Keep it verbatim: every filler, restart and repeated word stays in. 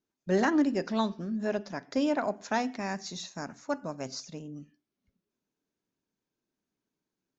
Belangrike klanten wurde traktearre op frijkaartsjes foar fuotbalwedstriden.